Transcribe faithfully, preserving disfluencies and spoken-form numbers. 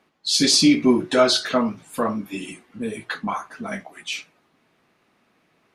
Sisebo does come from the Mi'kmaq language.